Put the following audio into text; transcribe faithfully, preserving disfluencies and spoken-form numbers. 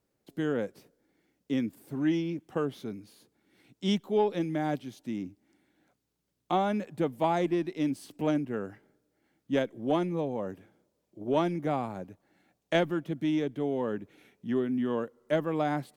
Spirit in three persons, equal in majesty, undivided in splendor, yet one Lord, one God, ever to be adored, you in your everlasting